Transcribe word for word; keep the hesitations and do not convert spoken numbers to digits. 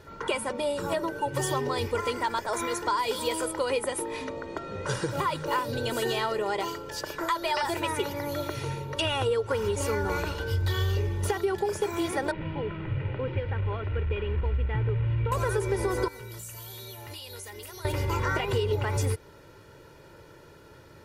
Quer saber? Eu não culpo sua mãe por tentar matar os meus pais e essas coisas. Ai, a minha mãe é a Aurora. A Bela Adormecida. É, eu conheço o nome. Sabe, eu com certeza não culpo os seus avós por terem convidado todas as pessoas do mundo, menos a minha mãe, pra que ele batizasse.